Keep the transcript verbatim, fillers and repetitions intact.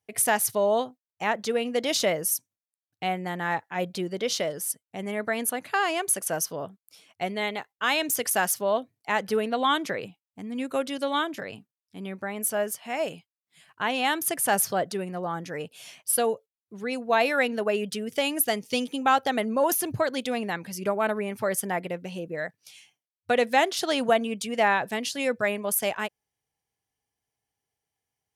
successful at doing the dishes. And then I, I do the dishes. And then your brain's like, huh, I am successful. And then I am successful at doing the laundry. And then you go do the laundry. And your brain says, hey, I am successful at doing the laundry. So rewiring the way you do things, then thinking about them, and most importantly, doing them, because you don't want to reinforce a negative behavior. But eventually, when you do that, eventually your brain will say, I